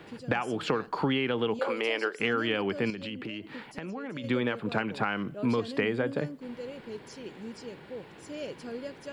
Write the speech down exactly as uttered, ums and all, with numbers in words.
that will sort of create a little command or area within the G P. And we're going to be doing that from time to time, most days, I'd say.